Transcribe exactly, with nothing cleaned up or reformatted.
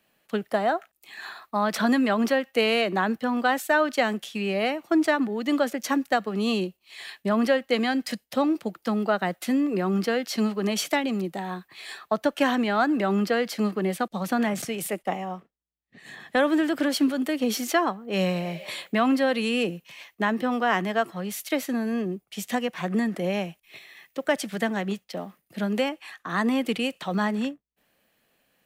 볼까요? 어 저는 명절 때 남편과 싸우지 않기 위해 혼자 모든 것을 참다 보니 명절 때면 두통, 복통과 같은 명절 증후군에 시달립니다. 어떻게 하면 명절 증후군에서 벗어날 수 있을까요? 여러분들도 그러신 분들 계시죠? 예. 명절이 남편과 아내가 거의 스트레스는 비슷하게 받는데 똑같이 부담감이 있죠. 그런데 아내들이 더 많이